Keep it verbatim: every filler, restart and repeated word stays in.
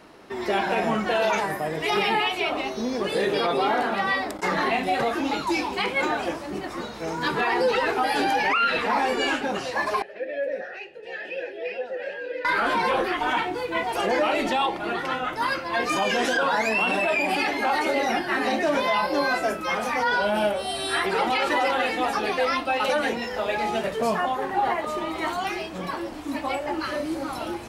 চারটা ঘন্টা যাও